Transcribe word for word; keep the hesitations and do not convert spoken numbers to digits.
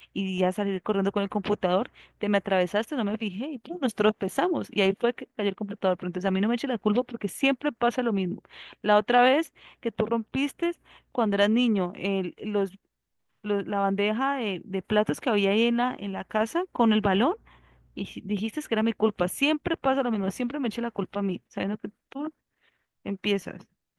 y ya salir corriendo con el computador, te me atravesaste, no me fijé y tú, nos tropezamos y ahí fue que cayó el computador. Pero entonces a mí no me eche la culpa porque siempre pasa lo mismo. La otra vez que tú rompiste cuando eras niño, el- los, los- la bandeja de, de platos que había ahí en la, en la casa con el balón y si- dijiste que era mi culpa. Siempre pasa lo mismo, siempre me eche la culpa a mí, sabiendo que tú empiezas.